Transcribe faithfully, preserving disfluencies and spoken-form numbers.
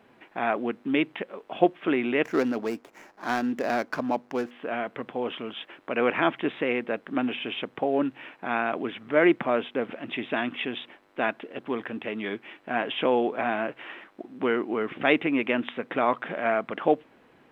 uh, would meet hopefully later in the week and uh, come up with uh, proposals. But I would have to say that Minister Sapone uh, was very positive, and she's anxious that it will continue. Uh, so uh, we're we're fighting against the clock, uh, but hope